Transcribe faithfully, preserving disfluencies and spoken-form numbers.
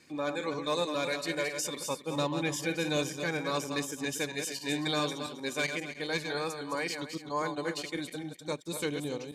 Nadir ruhundalı narenci nergis rıfsatlı namlu nesrede nazikane nazlı nesil nesep nesiş nezmi lazım nezaket nikelaj naz nümayiş nükut noal nöbet şeker üstünün nütük attığı söyleniyor.